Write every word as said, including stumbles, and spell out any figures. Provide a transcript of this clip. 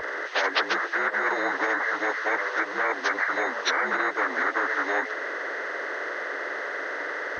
And when you steered your old girl, she was first kidnapped, then she was gang raped, and later she was...